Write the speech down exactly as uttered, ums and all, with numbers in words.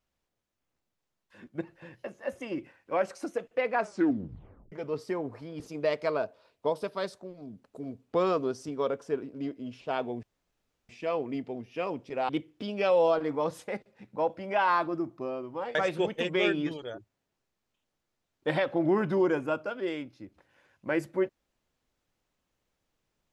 Assim, eu acho que se você pegar seu fígado, seu rim, assim, der aquela. Igual você faz com, com um pano, assim, agora que você li- enxágua o chão, limpa o chão, tirar. Ele pinga óleo, igual você, igual pinga água do pano. Mas Vai faz muito escorrer bem isso. gordura. É, com gordura, exatamente. Mas por